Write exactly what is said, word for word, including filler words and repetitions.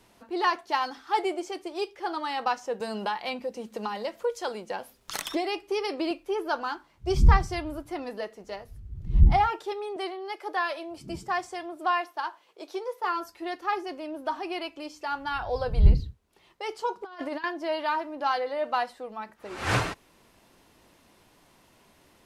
Plakken hadi diş eti ilk kanamaya başladığında en kötü ihtimalle fırçalayacağız. Gerektiği ve biriktiği zaman diş taşlarımızı temizleteceğiz. Eğer kemiğin derinine kadar inmiş diş taşlarımız varsa ikinci seans küretaj dediğimiz daha gerekli işlemler olabilir. Ve çok nadiren cerrahi müdahalelere başvurmaktayız.